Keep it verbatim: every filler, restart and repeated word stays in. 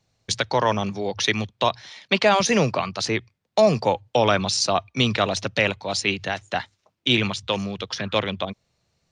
koronan vuoksi, mutta mikä on sinun kantasi? Onko olemassa minkälaista pelkoa siitä, että ilmastonmuutoksen torjuntaan